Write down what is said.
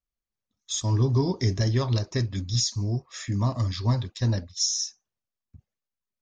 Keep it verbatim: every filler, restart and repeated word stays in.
Son logo est d'ailleurs la tête de Gizmo fumant un joint de cannabis.